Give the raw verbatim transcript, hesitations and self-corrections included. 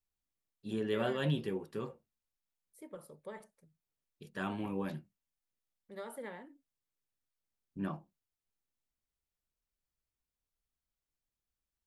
¿Y el de Bad Ah, Bunny te gustó? sí, por supuesto. Estaba muy bueno. ¿Lo vas a ir a ver? No.